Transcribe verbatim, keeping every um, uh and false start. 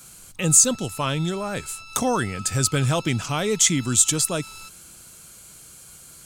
and simplifying your life. Corient has been helping high achievers just like